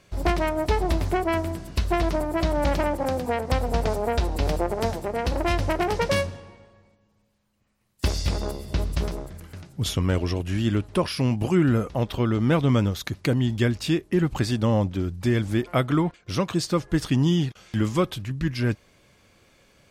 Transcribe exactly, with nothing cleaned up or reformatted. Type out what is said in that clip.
Au sommaire aujourd'hui, le torchon brûle entre le maire de Manosque, Camille Galtier, et le président de D L V Agglo, Jean-Christophe Petrini, le vote du budget.